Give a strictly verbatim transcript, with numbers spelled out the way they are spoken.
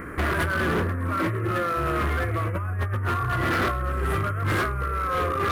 de evaluare. Sperăm